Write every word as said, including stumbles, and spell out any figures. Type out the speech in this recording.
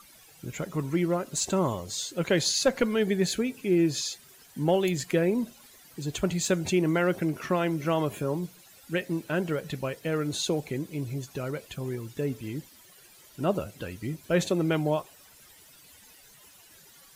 The track called Rewrite the Stars. Okay, second movie this week is Molly's Game. It's a twenty seventeen American crime drama film written and directed by Aaron Sorkin in his directorial debut. Another debut, based on the memoir